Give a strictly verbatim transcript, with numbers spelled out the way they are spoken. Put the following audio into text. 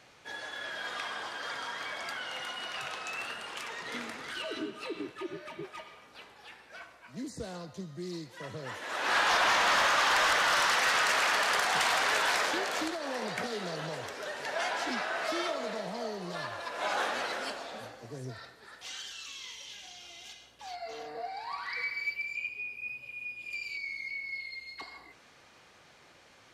You sound too big for her. She, she don't want to play no more. She, she want to go home now. Okay, here.